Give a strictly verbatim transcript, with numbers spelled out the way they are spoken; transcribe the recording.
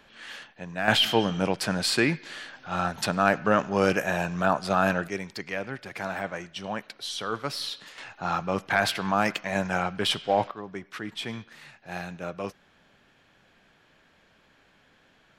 in Nashville and Middle Tennessee. Uh, tonight, Brentwood and Mount Zion are getting together to kind of have a joint service. Uh, both Pastor Mike and uh, Bishop Walker will be preaching, and uh, both